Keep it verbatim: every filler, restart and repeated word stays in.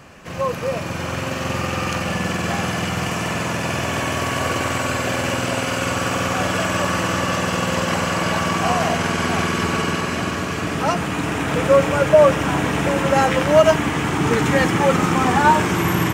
Go good. Up. There goes my boat. Move it out of the water. We're going to transport it to my house.